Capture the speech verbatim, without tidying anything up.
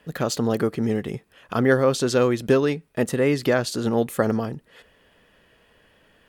the custom LEGO community. I'm your host, as always, Billy, and today's guest is an old friend of mine.